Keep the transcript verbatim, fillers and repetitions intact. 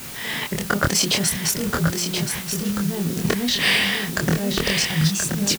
Это как-то сейчас настолько, как-то сейчас настолько, знаешь, когда я пытаюсь объяснить